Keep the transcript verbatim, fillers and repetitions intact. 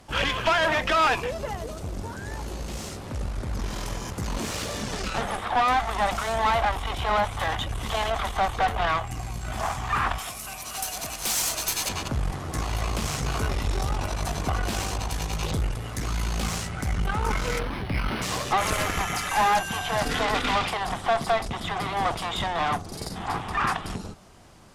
He's firing a gun! This is squad, we got a green light on C T O S search. Scanning for suspect now. All units, this is squad, C T O S has located the suspect, distributing location now.